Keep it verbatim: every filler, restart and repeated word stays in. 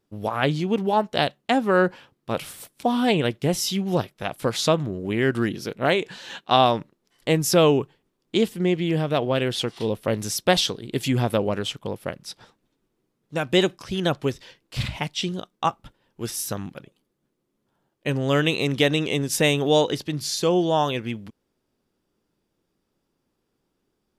why you would want that ever, but fine. I guess you like that for some weird reason, right? Um, and so if maybe you have that wider circle of friends, especially if you have that wider circle of friends, that bit of cleanup with catching up with somebody and learning and getting and saying, well, it's been so long, it'd be